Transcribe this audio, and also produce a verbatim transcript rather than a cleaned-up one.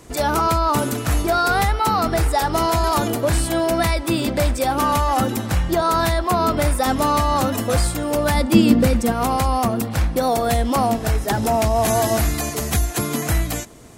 جهان یا امام زمان خوش اومدی به جهان یا امام زمان خوش اومدی به جهان یا امام زمان